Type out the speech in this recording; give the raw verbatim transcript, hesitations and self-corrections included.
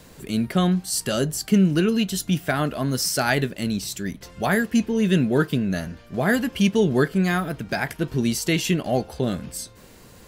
income, studs can literally just be found on the side of any street. Why are people even working then? Why are the people working out at the back of the police station all clones?